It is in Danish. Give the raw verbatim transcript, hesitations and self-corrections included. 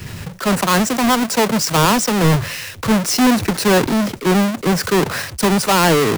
konference, der har vi Torben Svare, som er politiinspektør i N S K. Torben Svare,